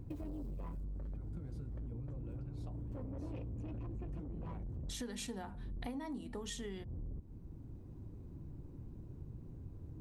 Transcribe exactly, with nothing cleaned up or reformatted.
特别是有那种人很少的特别快。是的是的。哎，那你都是